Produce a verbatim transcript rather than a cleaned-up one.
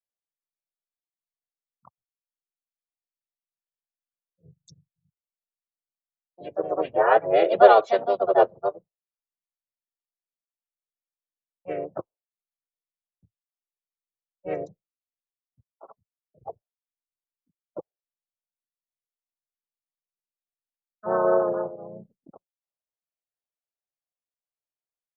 ये तो मेरे को याद है, एक बार ऑप्शन दो तो बता दूंगा। हम्म हम्म हाँ,